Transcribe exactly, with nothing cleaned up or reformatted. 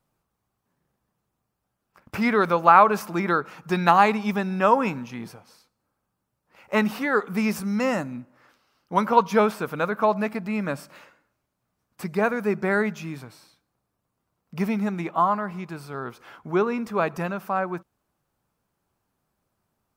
Peter, the loudest leader, denied even knowing Jesus. And here, these men, one called Joseph, another called Nicodemus, together they buried Jesus, giving him the honor he deserves, willing to identify with